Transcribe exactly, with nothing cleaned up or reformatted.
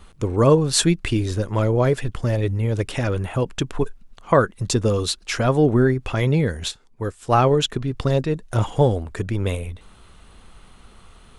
The row of sweet peas that my wife had planted near the cabin helped to put heart into those travel-weary pioneers. Where flowers could be planted, a home could be made.